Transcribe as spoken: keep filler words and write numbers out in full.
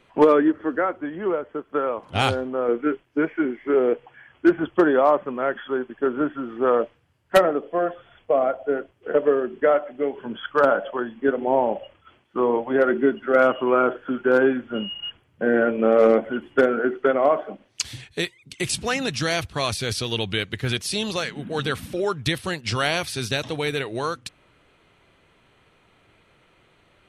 Well, you forgot the U S F L, ah. and uh, this this is uh, this is pretty awesome actually, because this is uh, kind of the first spot that ever got to go from scratch, where you get them all. So we had a good draft the last two days, and and uh, it's been it's been awesome. Explain the draft process a little bit, because it seems like, were there four different drafts? Is that the way that it worked?